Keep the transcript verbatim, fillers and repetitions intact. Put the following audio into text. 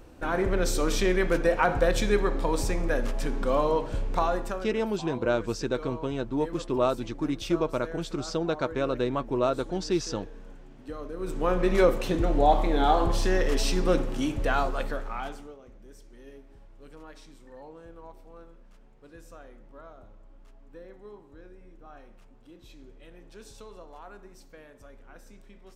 Not even associated, but they, I bet you they were posting that to go, probably telling. Queremos lembrar você da campanha do Apostolado de Curitiba para a construção da Capela da Imaculada Conceição. Yo, there was one video of Kendall walking out and shit, and she looked geeked out, like her eyes were like this big, looking like she's rolling off one. But it's like, bruh, they will really like get you, and it just shows a lot of these fans. Like I see people